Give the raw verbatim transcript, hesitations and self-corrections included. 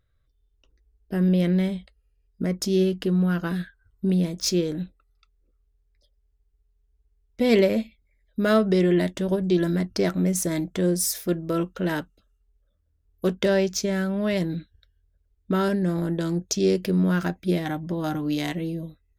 pa mine matye ki mwaka mia acel. Pele ma obedo latuk odilo matek me Santos Football Club otoyo ceng angwen ma onongo dong tye ki mwaka pyera aboro wiye aryo.